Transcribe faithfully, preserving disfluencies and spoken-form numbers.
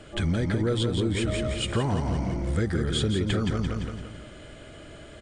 to make a resolution strong, vigorous, and determined.